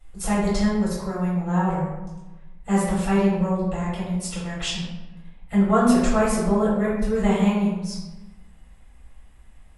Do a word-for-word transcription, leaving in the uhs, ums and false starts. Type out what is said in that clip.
Inside the tent was growing louder as the fighting rolled back in its direction, and once or twice a bullet ripped through the hangings.